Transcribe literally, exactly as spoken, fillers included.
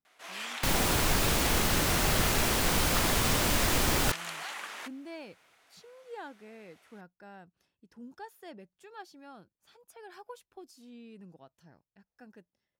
아 근데 신기하게 저 약간 이 돈가스에 맥주 마시면 산책을 하고 싶어지는 것 같아요. 약간 그